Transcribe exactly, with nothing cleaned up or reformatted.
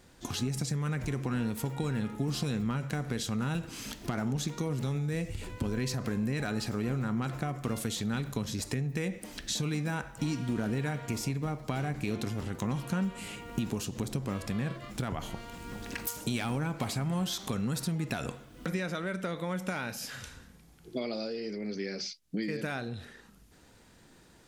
Y esta semana quiero poner el foco en el curso de marca personal para músicos, donde podréis aprender a desarrollar una marca profesional consistente, sólida y duradera que sirva para que otros os reconozcan y, por supuesto, para obtener trabajo. Y ahora pasamos con nuestro invitado. Buenos días, Alberto, ¿cómo estás? Hola, David, buenos días. Muy ¿Qué bien. tal?